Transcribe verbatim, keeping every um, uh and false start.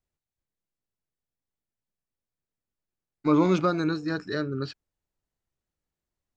ما اظنش بقى ان الناس دي هتلاقيها من الناس.